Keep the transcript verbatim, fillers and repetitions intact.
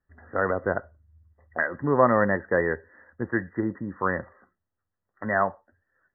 Sorry about that. All right, let's move on to our next guy here, Mister J P France. Now,